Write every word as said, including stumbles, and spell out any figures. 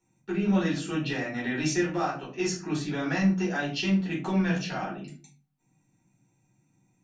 Primo del suo genere, riservato esclusivamente ai centri commerciali.